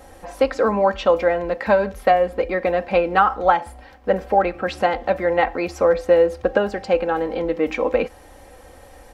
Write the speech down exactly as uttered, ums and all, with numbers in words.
six or more children, the code says that you're going to pay not less than forty percent of your net resources, but those are taken on an individual basis.